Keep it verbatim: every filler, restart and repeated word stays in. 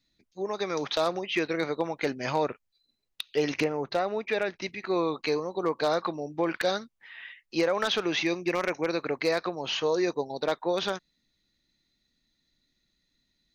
uno que me gustaba mucho y otro que fue como que el mejor. El que me gustaba mucho era el típico que uno colocaba como un volcán y era una solución, yo no recuerdo, creo que era como sodio con otra cosa